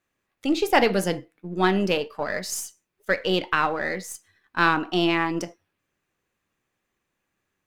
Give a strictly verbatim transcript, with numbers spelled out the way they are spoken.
I think she said it was a one day course for eight hours. Um, and